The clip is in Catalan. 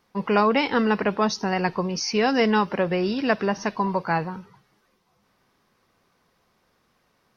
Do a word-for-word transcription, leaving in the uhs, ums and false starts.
Concloure amb la proposta de la Comissió de no proveir la plaça convocada.